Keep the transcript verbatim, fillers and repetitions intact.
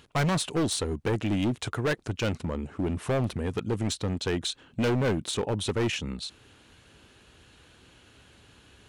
I must also beg leave to correct the gentleman who informed me that Livingstone takes no notes or observations.